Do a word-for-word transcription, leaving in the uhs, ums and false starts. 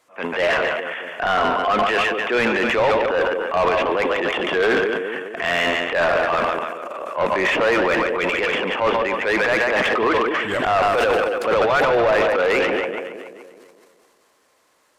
and down. Um, I'm just doing the job that I was elected to do, and uh, obviously when, when you get some positive feedback, that's good, yep. uh, but, it, but it won't always be